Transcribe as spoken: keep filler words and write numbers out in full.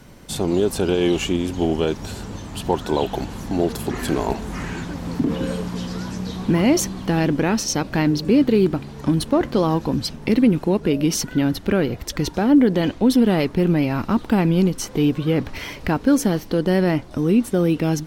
Esam iecerējuši izbūvēt sporta laukumu multifunkcionālu. Mēs, tā ir Brasas apkaimes biedrība, un sporta laukums ir viņu kopīgi izsapņots projekts, kas pērnruden uzvarēja pirmajā apkaimju iniciatīvu, jeb, kā pilsēta to dēvē, līdzdalīgās